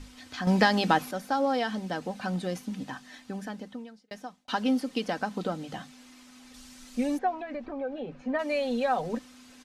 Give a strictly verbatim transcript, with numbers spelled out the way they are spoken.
당당히 맞서 싸워야 한다고 강조했습니다. 용산 대통령실에서 곽인숙 기자가 보도합니다. 윤석열 대통령이 지난해에 이어